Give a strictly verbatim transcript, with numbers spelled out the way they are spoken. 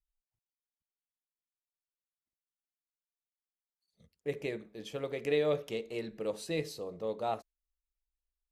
Es que yo lo que creo es que el proceso, en todo caso,